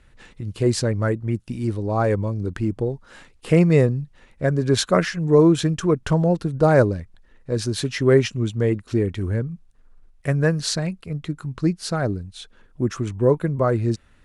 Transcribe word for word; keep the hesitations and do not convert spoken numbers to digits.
in case I might meet the evil eye among the people, came in, and the discussion rose into a tumult of dialect as the situation was made clear to him, and then sank into complete silence, which was broken by his